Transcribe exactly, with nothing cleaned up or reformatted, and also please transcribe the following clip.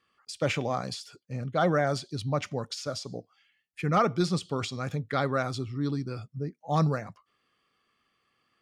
specialized, and Guy-Raz is much more accessible. If you're not a business person, I think Guy-Raz is really the, the on-ramp.